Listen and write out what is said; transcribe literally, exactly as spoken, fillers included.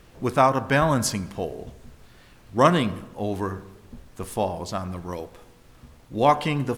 without a balancing pole, running over the falls on the rope, walking the